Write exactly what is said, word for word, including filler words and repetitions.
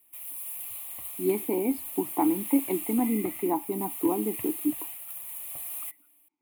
Y ese es, justamente, el tema de investigación actual de su equipo.